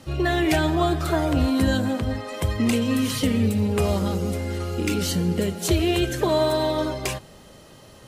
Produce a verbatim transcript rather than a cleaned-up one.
能让我快乐，你是我一生的寄托。